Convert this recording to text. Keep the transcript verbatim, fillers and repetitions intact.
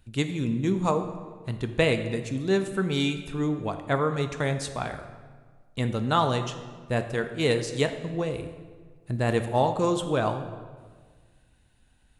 to give you new hope, and to beg that you live for me through whatever may transpire, in the knowledge that there is yet a way, and that if all goes well,